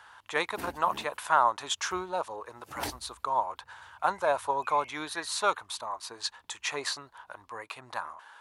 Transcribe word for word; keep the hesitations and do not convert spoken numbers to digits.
Jacob had not yet found his true level in the presence of God, and therefore God uses circumstances to chasten and break him down.